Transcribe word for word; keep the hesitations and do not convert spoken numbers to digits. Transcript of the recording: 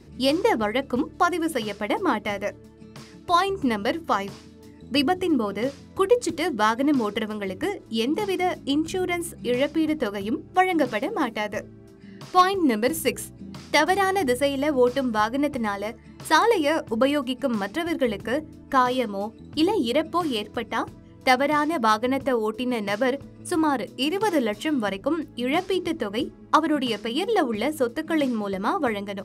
எந்த வழக்கும் பதிவு செய்யப்பட மாட்டாது. பாயிண்ட் நம்பர் ஃபைவ், விபத்தின் போது குடிச்சிட்டு வாகனம் ஓட்டுறவங்களுக்கு எந்தவித இன்சூரன்ஸ் இழப்பீடு தொகையும் வழங்கப்பட மாட்டாது. பாயிண்ட் நம்பர் சிக்ஸ், தவறான திசையில ஓட்டும் வாகனத்தினால சாலைய உபயோகிக்கும் மற்றவர்களுக்கு காயமோ இல்ல இறப்போ ஏற்பட்டா தவறான வாகனத்தை ஓட்டின நபர் சுமார் இருபது லட்சம் வரைக்கும் இழப்பீட்டு தொகை அவருடைய பெயர்ல உள்ள சொத்துக்களின் மூலமா வழங்கணும்.